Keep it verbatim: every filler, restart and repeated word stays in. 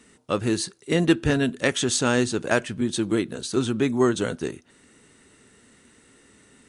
of his independent exercise of attributes of greatness. Those are big words, aren't they?